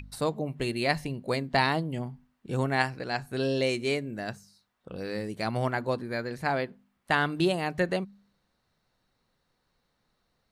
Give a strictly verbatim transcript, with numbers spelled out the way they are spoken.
cumpliría cincuenta años y es una de las leyendas. Le dedicamos una gotita del saber. También antes de